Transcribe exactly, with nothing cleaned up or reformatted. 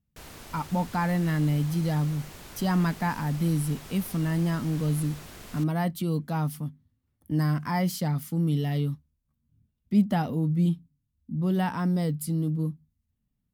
akpọkarị na Naịjirịa bụ Chiamaka Adaeze, Ifunanya Ngozi, Amarachi Okafor na Aisha Funmilayo. Peter Obi, Bola Ahmed Tinubu